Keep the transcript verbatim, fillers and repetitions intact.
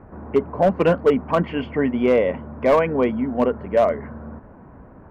It confidently punches through the air, going where you want it to go.